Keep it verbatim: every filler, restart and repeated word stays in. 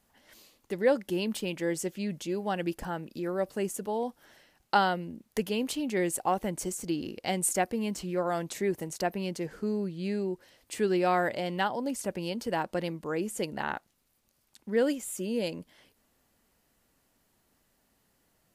The real game changer is if you do want to become irreplaceable, um, the game changer is authenticity and stepping into your own truth and stepping into who you truly are, and not only stepping into that, but embracing that. Really seeing